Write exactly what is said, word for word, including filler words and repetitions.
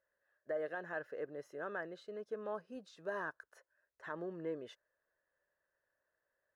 دقیقاً حرف ابن سینا معنیش اینه که ما هیچ وقت تموم نمیشه.